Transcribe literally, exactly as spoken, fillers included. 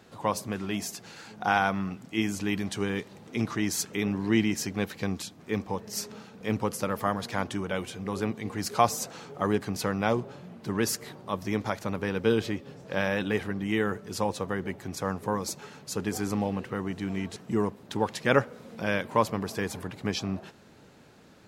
across the Middle East um, is leading to an increase in really significant inputs, inputs that our farmers can't do without. And those in- increased costs are a real concern now. The risk of the impact on availability uh, later in the year is also a very big concern for us. So this is a moment where we do need Europe to work together uh, across member states and for the Commission